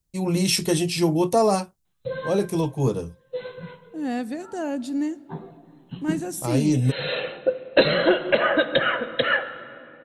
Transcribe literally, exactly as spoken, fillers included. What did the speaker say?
e o lixo que a gente jogou tá lá. Olha que loucura. É verdade, né? Mas assim, Aí